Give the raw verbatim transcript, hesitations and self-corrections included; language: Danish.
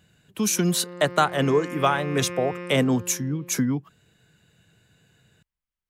Du synes, at der er noget i vejen med sport anno tyve tyve.